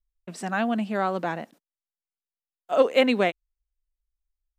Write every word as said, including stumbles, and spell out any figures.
and I want to hear all about it. Oh, anyway.